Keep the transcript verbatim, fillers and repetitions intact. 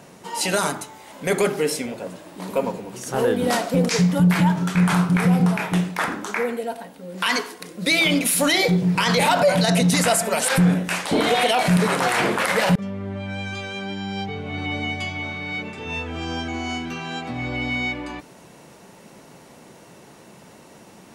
Siranti. May God bless you mukama. Mukama kumukisa. And being free and happy like Jesus Christ. Look it up. Yeah.